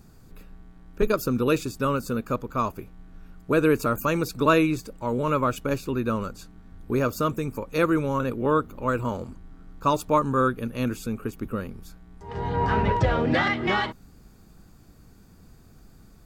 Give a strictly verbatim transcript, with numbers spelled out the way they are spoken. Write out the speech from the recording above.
Pick up some delicious donuts and a cup of coffee. Whether it's our famous glazed or one of our specialty donuts, we have something for everyone at work or at home. Call Spartanburg and Anderson Krispy Kremes. I'm a donut nut.